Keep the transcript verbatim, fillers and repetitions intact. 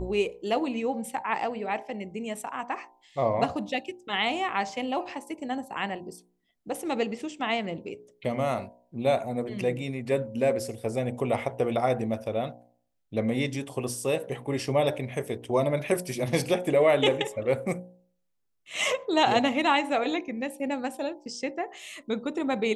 ولو اليوم ساقعه قوي وعارفه ان الدنيا ساقعه تحت، اه باخد جاكيت معايا عشان لو حسيت ان انا سقعانه البسه، بس ما بلبسوش معايا من البيت. كمان لا، انا امم. بتلاقيني جد لابس الخزانة كلها. حتى بالعادة مثلا لما يجي يدخل الصيف بيحكوا لي شو مالك انحفت، وانا ما انحفتش انا جلعت الاواعي اللي لابسها بس. لا انا يعني هنا عايزه اقول لك الناس هنا مثلا في الشتاء من كتر ما